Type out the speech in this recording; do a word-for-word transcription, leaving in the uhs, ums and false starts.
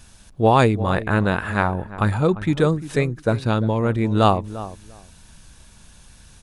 Why, my Anna, how? I hope you don't think that I'm already in love.